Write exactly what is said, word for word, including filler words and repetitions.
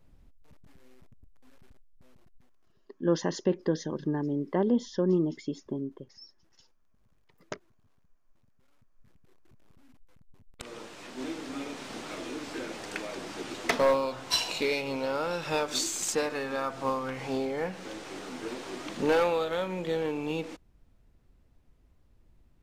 Los aspectos ornamentales son inexistentes. Okay, now I have set it up over here. Now what I'm gonna need